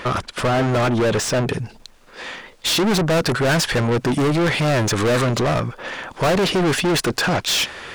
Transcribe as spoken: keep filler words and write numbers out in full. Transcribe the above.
for I am not yet ascended." She was about to grasp him with the eager hands of reverent love. Why did he refuse to touch?